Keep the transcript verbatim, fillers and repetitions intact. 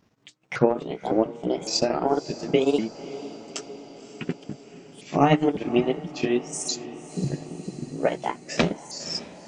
Coordinates are B. five hundred millimeters red axis.